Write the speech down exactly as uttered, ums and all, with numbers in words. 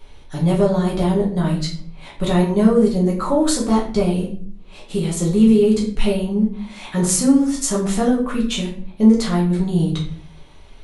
I never lie down at night, but I know that in the course of that day he has alleviated pain and soothed some fellow creature in the time of need.